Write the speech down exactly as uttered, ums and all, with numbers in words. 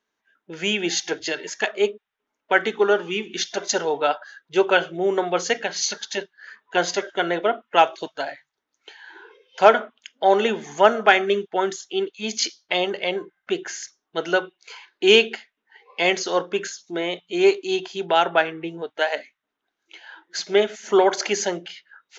Weave structure, इसका एक particular weave structure होगा जो मूव नंबर से कंस्ट्रक्ट कंस्ट्रक्ट करने पर प्राप्त होता है। Third, only one binding points in each and and pics, मतलब एक एंड्स और पिक्स में ये एक ही बार बाइंडिंग होता है। इसमें फ्लोट्स की संख्या